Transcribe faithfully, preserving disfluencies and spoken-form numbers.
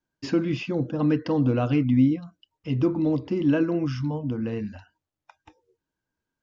Une solution permettant de la réduire est d'augmenter l'allongement de l'aile.